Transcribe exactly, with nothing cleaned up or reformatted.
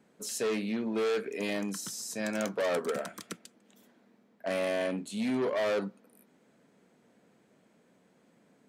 let's say you live in Santa Barbara and you are